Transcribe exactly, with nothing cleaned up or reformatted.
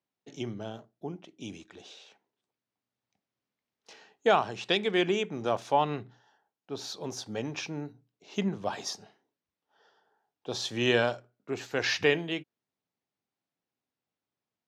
immer und ewiglich. Ja, ich denke, wir leben davon, dass uns Menschen hinweisen, dass wir durch Verständigung